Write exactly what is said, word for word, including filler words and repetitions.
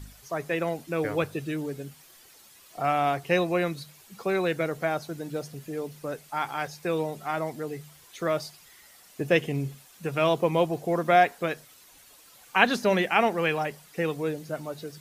It's like they don't know yeah. what to do with him. Uh, Caleb Williams, clearly a better passer than Justin Fields, but I, I still don't, I don't really trust that they can develop a mobile quarterback. But I just don't, I don't really like Caleb Williams that much as,